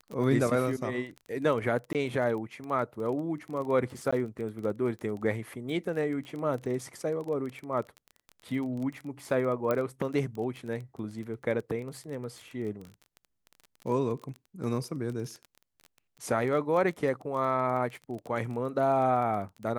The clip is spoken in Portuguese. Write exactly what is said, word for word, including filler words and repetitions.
Ou ainda Esse vai filme lançar? aí. é, Não, já tem, já é o Ultimato. É o último agora que saiu. Não tem os Vingadores, tem o Guerra Infinita, né? E o Ultimato. É esse que saiu agora, o Ultimato. Que o último que saiu agora é os Thunderbolt, né? Inclusive eu quero até ir no cinema assistir ele, mano. Ô, louco. Eu não sabia desse. Saiu agora, que é com a, tipo, com a irmã da, da